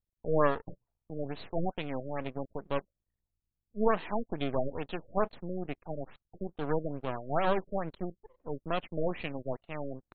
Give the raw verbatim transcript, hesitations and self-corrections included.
or you know, just snapping your hand against it, but you don't have to do that. It just helps me to kind of keep the rhythm going. I always want to keep as much motion as I can